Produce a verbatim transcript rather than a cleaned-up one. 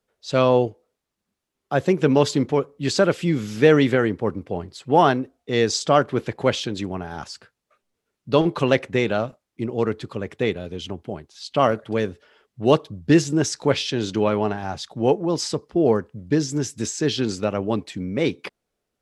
So I think the most important, you said a few very, very important points. One is start with the questions you want to ask. Don't collect data in order to collect data. There's no point. Start with, what business questions do I want to ask? What will support business decisions that I want to make?